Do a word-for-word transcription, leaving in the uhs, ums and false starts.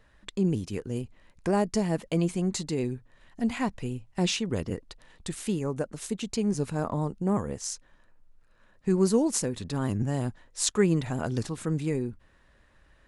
Immediately, glad to have anything to do, and happy, as she read it, to feel that the fidgetings of her Aunt Norris, who was also to dine there, screened her a little from view.